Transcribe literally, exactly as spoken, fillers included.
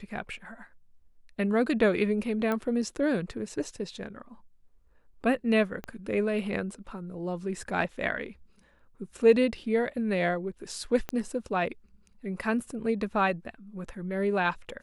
to capture her, and Rokudo even came down from his throne to assist his general. But never could they lay hands upon the lovely Sky Fairy, who flitted here and there with the swiftness of light, and constantly defied them with her merry laughter